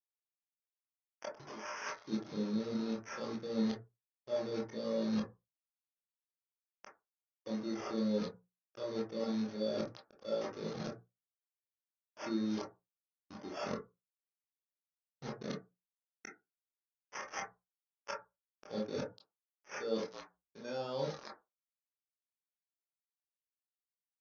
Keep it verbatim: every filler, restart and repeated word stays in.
Something, something, something, condition, some things that happen to different. Okay, okay. So now